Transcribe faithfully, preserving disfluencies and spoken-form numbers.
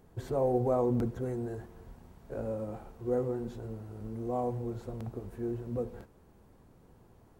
So well between the uh, reverence and love with some confusion, but